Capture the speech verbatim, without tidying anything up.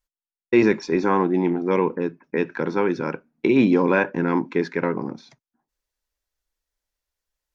Teiseks ei saanud inimesed aru, et Edgar Savisaar ei ole enam Keskerakonnas.